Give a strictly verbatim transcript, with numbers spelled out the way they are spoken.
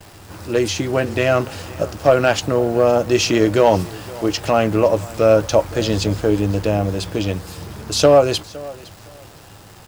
She went down at the Pau National uh, this year gone, which claimed a lot of uh, top pigeons, including the dam of this pigeon. The sow of this